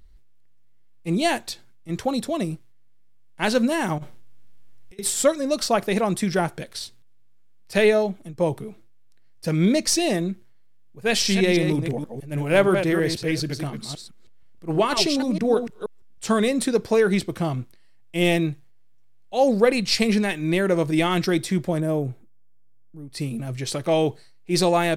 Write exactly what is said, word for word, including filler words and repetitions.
And yet, in twenty twenty, as of now, it certainly looks like they hit on two draft picks, Teo and Poku, to mix in with S G A and Lu Dort, and then whatever Darius Bazley becomes. But watching Lu Dort turn into the player he's become, and already changing that narrative of the Andre two point oh routine of just like, oh, he's a li-